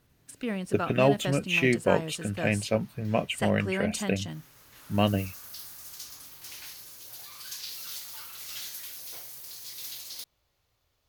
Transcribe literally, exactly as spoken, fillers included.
Experience the about penultimate shoebox contains something much Set more interesting. Intention. Money.